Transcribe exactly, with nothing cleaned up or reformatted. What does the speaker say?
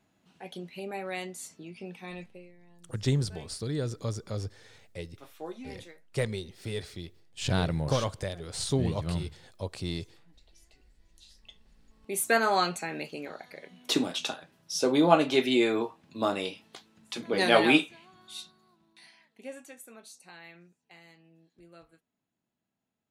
I can pay my rent, you can kind of pay your rent. A James Bond sztori az, az, az egy kemény férfi Sármos. karakterről szól, aki, aki... We spent a long time making a record. Too much time. So we want to give you money to... Wait, no, no, no. we... Because it took so much time and we love the...